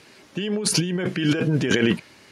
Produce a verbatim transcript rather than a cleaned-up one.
Die Muslime bildeten die Religion